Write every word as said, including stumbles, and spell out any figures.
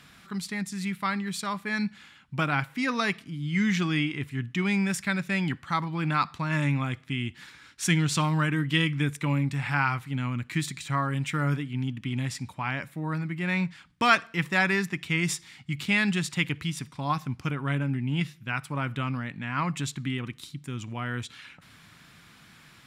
circumstances you find yourself in. But I feel like usually if you're doing this kind of thing, you're probably not playing like the singer-songwriter gig that's going to have, you know, an acoustic guitar intro that you need to be nice and quiet for in the beginning. But if that is the case, you can just take a piece of cloth and put it right underneath. That's what I've done right now, just to be able to keep those wires